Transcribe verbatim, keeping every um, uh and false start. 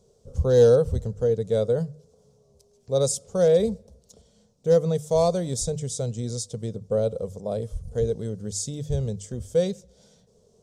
prayer, if we can pray together. Let us pray. Dear Heavenly Father, you sent your Son Jesus to be the bread of life. Pray that we would receive him in true faith